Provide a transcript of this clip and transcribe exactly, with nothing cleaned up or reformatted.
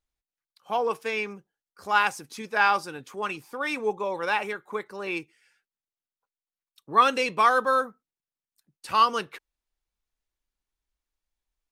Hall of Fame class of two thousand twenty-three. We'll go over that here quickly. Rondé Barber, Tomlin